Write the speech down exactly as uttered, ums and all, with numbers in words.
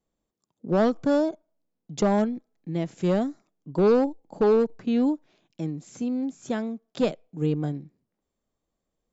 Walter John Napier Goh Koh Pui and Lim Siang Keat Raymond